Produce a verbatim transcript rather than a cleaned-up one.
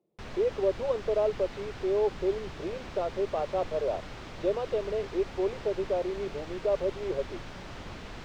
એક વધુ અંતરાલ પછી તેઓ ફિલ્મ ડ્રીમ્સ સાથે પાછા ફર્યા, જેમાં તેમણે એક પોલીસ અધિકારીની ભૂમિકા ભજવી હતી.